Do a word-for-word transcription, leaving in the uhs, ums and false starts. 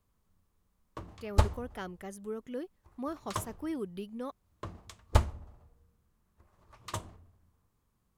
তেওঁলোকৰ কাম-কাজবোৰক লৈ মই সঁচাকৈয়ে উদ্বিগ্ন